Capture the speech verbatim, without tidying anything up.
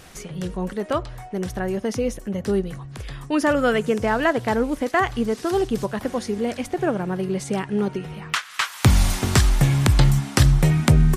y en concreto de nuestra diócesis de Tuy Vigo. Un saludo de quien te habla, de Carol Buceta, y de todo el equipo que hace posible este programa de Iglesia Noticia.